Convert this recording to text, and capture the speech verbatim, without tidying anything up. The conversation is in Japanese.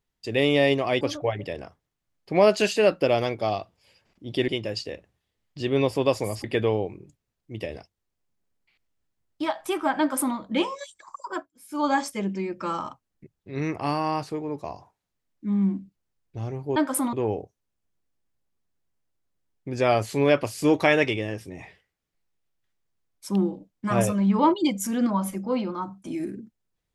じゃあ恋愛の相手少し怖いみたいな。友達としてだったらなんか、いける気に対して、自分のそう出すのが好きけど、みたいな。いや、っていうか、なんかその恋愛の方が素を出してるというか、うん、ああ、そういうことか。うん。なるほなんかその、ど。じゃあ、そのやっぱ素を変えなきゃいけないですね。そう、なんかはい。その弱みで釣るのはせこいよなっていう。